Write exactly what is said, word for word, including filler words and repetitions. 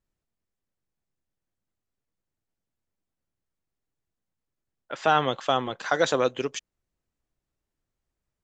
فاهمك فاهمك حاجه شبه الدروب.